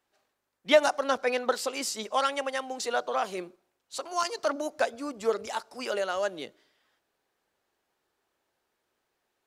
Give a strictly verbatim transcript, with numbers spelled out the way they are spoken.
Dia nggak pernah pengen berselisih, orangnya menyambung silaturahim. Semuanya terbuka, jujur, diakui oleh lawannya.